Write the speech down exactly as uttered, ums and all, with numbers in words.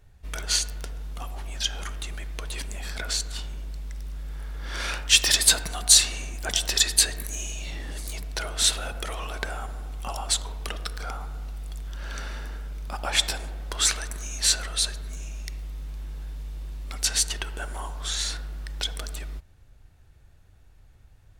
Prst a uvnitř hrudi mi podivně chrastí. Čtyřicet nocí a čtyřicet dní nitro své prohledám a lásku protkám. A až ten poslední se rozední, na cestě do Emaus třeba tě